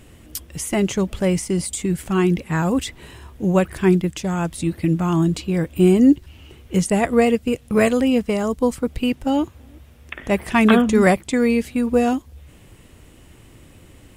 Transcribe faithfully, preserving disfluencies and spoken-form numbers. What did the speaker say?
central places to find out what kind of jobs you can volunteer in. Is that readily, readily available for people? That kind of um, directory, if you will?